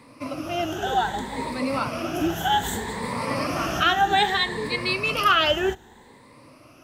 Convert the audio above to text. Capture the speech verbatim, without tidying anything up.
ไม่นี่หว่าอ่ะทำไมฮันกันนี้มีถ่ายด้วย